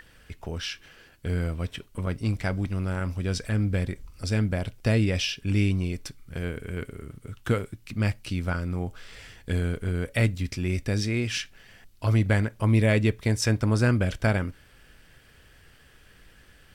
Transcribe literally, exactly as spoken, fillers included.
vagy, vagy inkább úgy mondanám, hogy az ember, az ember teljes lényét ö, ö, megkívánó ö, ö, együttlétezés, amiben, amire egyébként szerintem az ember terem.